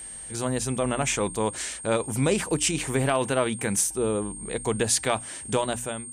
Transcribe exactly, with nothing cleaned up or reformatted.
Takzvaně jsem tam nenašel to. V mých očích vyhrál teda Weeknd jako deska Dawn F M.